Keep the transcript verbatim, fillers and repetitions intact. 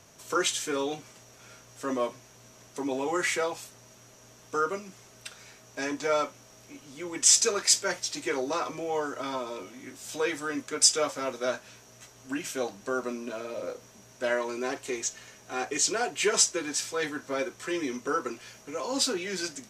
first fill from a from a lower shelf bourbon, and uh, you would still expect to get a lot more uh, flavor and good stuff out of that refilled bourbon uh, barrel in that case. Uh, it's not just that it's flavored by the premium bourbon, but it also uses the